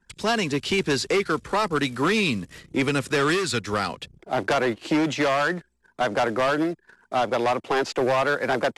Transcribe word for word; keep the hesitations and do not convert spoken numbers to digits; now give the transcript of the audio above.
planning to keep his acre property green, even if there is a drought. I've got a huge yard, I've got a garden, I've got a lot of plants to water, and I've got